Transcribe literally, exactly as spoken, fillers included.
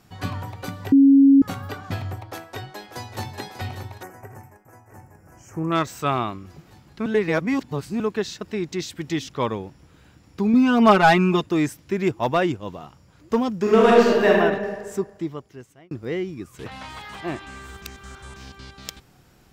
সোনার সান, তুমি র্যাবিউসনি লোকের সাথে ইটিস পিটিস করো, তুমি আমার আইনগত স্ত্রী হবাই হবা। তোমার দুলাভাইয়ের সাথে আমার চুক্তিপত্রে সাইন হয়েই গেছে। হ্যাঁ